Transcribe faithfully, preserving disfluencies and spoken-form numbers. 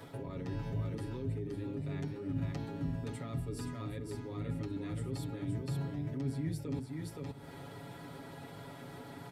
Water, water was located in the back room. The trough was supplied with water from the natural spring and was used to, was used to